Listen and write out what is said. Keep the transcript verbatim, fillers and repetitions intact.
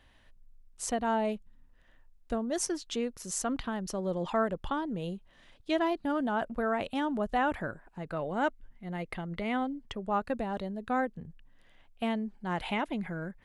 Said I, "Though Missus Jewkes is sometimes a little hard upon me, yet I know not where I am without her. I go up, and I come down, to walk about in the garden, and, not having her,